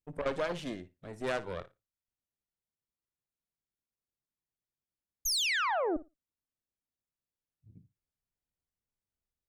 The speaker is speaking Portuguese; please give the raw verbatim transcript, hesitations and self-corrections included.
não pode agir. Mas e agora?